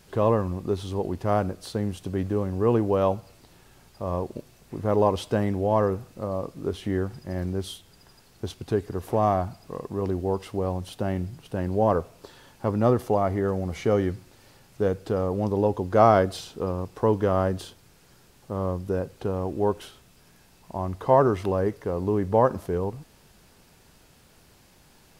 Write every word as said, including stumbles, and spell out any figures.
color, and this is what we tied, and it seems to be doing really well. Uh, we've had a lot of stained water uh, this year, and this this particular fly really works well in stained, stained water. I have another fly here I want to show you that uh, one of the local guides, uh, pro guides, uh, that uh, works on Carter's Lake, uh, Louis Bartonfield.